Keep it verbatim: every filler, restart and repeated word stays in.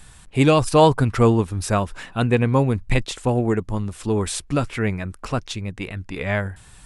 He lost all control of himself and in a moment pitched forward upon the floor, spluttering and clutching at the empty air.